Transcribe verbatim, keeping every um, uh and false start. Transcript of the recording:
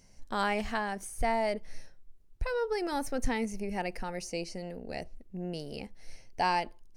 I have said probably multiple times if you had a conversation with me that